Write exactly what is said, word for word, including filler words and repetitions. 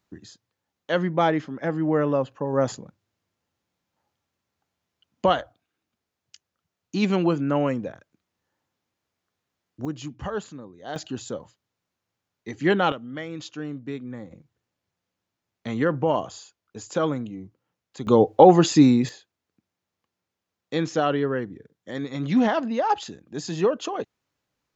Everybody from everywhere loves pro wrestling. But even with knowing that, would you personally ask yourself, if you're not a mainstream big name and your boss is telling you to go overseas in Saudi Arabia, and, and you have the option, this is your choice.